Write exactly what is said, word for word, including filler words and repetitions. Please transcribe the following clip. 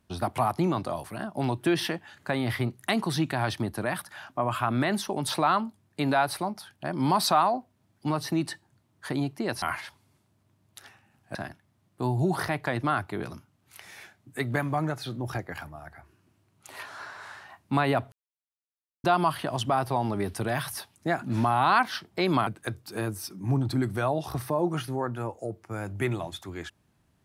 Dus daar praat niemand over. Hè? Ondertussen kan je in geen enkel ziekenhuis meer terecht. Maar we gaan mensen ontslaan in Duitsland, hè, massaal, omdat ze niet geïnjecteerd zijn. Hoe gek kan je het maken, Willem? Ik ben bang dat ze het nog gekker gaan maken. Maar ja, daar mag je als buitenlander weer terecht. Ja. Maar, één maar. Het, het, het moet natuurlijk wel gefocust worden op het binnenlands toerisme.